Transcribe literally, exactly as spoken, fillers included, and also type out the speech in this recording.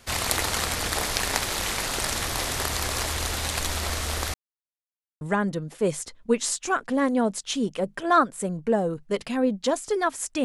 Random fist, which struck Lanyard's cheek a glancing blow that carried just enough sting